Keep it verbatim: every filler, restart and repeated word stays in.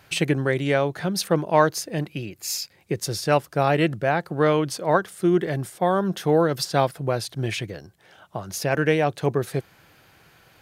Michigan Radio comes from Arts and Eats. It's a self-guided backroads art, food, and farm tour of Southwest Michigan on Saturday, October fifteenth.